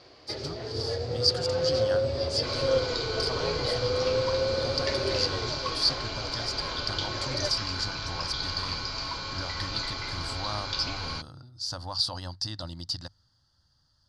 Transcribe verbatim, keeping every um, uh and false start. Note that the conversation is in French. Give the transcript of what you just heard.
Mais ce que je trouve génial, c'est que travailler dans une école, au contact des jeunes, et tu sais que le podcast est avant tout destiné aux jeunes pour espérer leur donner quelques voies pour euh, savoir s'orienter dans les métiers de la